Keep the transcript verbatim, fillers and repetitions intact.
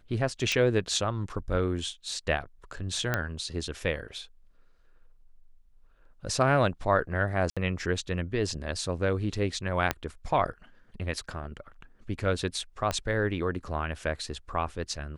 He has to show that some proposed step concerns his affairs. A silent partner has an interest in a business, although he takes no active part in its conduct, because its prosperity or decline affects his profits and